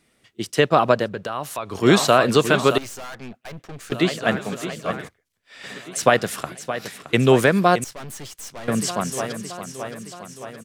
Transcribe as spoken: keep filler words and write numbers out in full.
Ich tippe aber, der Bedarf war größer. Insofern würde ich sagen, ein Punkt für dich, ein Punkt für dich. Zweite Frage. Im November zweitausendzweiundzwanzig